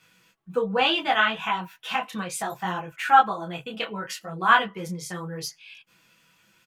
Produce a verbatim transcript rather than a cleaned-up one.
the way that I have kept myself out of trouble, and I think it works for a lot of business owners,